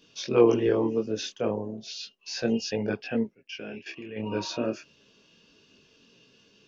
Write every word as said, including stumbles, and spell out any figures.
slowly over the stones, sensing the temperature and feeling the surface.